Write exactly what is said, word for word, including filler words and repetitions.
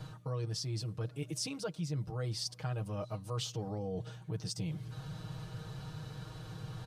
early in the season, but it, it seems like he's embraced kind of a, a versatile role with his team.